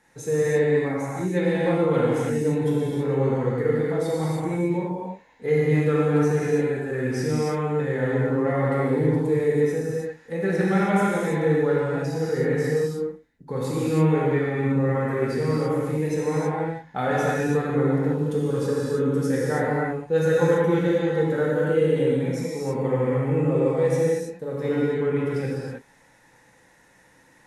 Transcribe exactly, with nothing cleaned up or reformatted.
Entonces, más, y de vez en cuando, bueno, sí dedico mucho tiempo que no voy, pero creo que paso más tiempo eh, viendo alguna serie de televisión, eh, algún programa que me guste. Ese- entre semana básicamente, bueno, a veces regreso, cocino, me veo un programa de televisión, los fines de semana, a veces cuando me gusta mucho conocer productos cercanos. Entonces se ha convertido ya como que trato que en el mes, como por lo menos uno o dos veces, trato de ir a algún pueblito cerca.